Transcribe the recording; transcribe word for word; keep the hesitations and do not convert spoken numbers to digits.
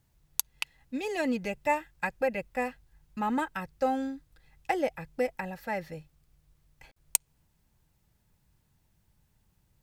Milioni ɖeka akpe ɖeka mama atɔ̃ ŋu ele akpe alafa eve.